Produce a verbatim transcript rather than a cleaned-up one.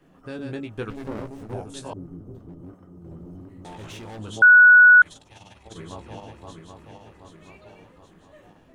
Then many bitter thoughts. And she almost